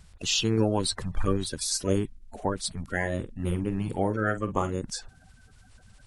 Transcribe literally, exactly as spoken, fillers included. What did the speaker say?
The shingle was composed of slate, quartz, and granite, named in the order of abundance.